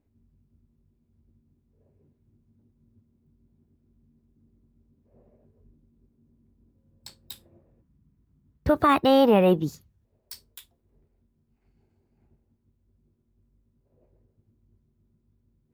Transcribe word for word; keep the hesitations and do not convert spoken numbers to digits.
Tufa ɗaya da rabi.